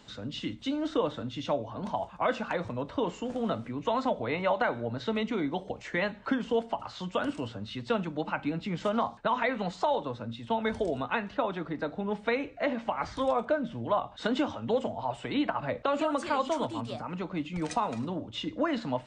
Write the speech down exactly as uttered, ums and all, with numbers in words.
神器，金色神器效果很好，而且还有很多特殊功能，比如装上火焰腰带，我们身边就有一个火圈，可以说法师专属神器，这样就不怕敌人近身了。然后还有一种扫帚神器，装备后我们按跳就可以在空中飞，哎，法师味更足了。神器很多种哈，随意搭配。当兄弟们看到这种房子，咱们就可以进去换我们的武器。为什么